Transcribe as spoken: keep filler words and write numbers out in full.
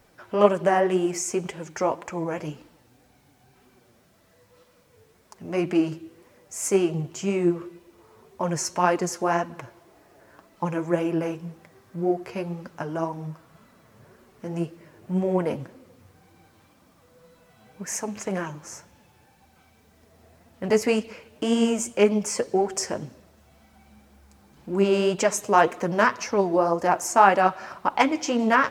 A lot of their leaves seem to have dropped already. Maybe seeing dew on a spider's web, on a railing, walking along in the morning, or something else. And as we ease into autumn, we, just like the natural world outside, our, our energy naturally